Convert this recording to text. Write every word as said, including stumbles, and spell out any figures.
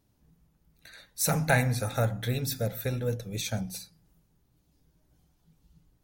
Sometimes her dreams were filled with visions.